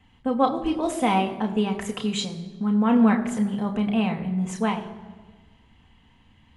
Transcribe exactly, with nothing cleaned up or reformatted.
But what will people say of the execution when one works in the open air in this way?